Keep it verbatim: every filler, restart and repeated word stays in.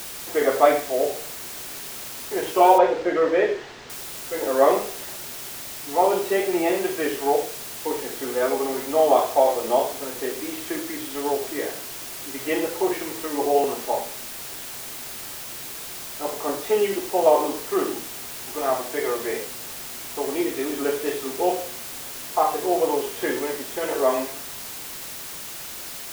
figure five four. I'm going to start like a figure of eight, bring it around. Rather than taking the end of this rope, pushing it through there, we're going to ignore that part of the knot. We're going to take these two pieces of rope here and begin to push them through the hole in the top. Now if we continue to pull that loop through, we're going to have a figure of eight. So what we need to do is lift this loop up, pass it over those two, and if you turn it around,